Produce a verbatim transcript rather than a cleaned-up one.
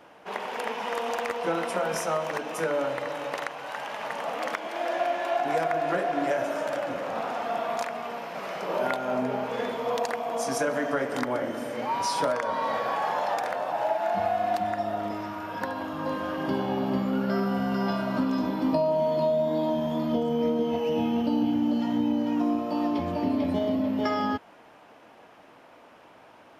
Gonna try a song that uh, we haven't written yet. um, this is Every Breaking Wave. Let's try that.